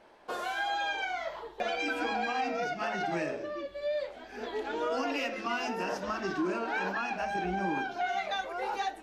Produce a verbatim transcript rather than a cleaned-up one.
If your mind is managed well, only a mind that's managed well, a mind that's renewed,